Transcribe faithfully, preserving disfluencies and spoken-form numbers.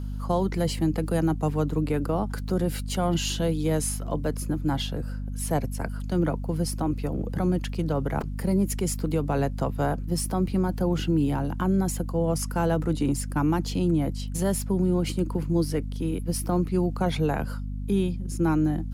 hołd dla świętego Jana Pawła drugiego, który wciąż jest obecny w naszych sercach. W tym roku wystąpią Promyczki Dobra, Krenickie Studio Baletowe, wystąpi Mateusz Mijal, Anna Sokołowska, Ala Brudzińska, Maciej Nieć, Zespół Miłośników Muzyki, wystąpi Łukasz Lech i znany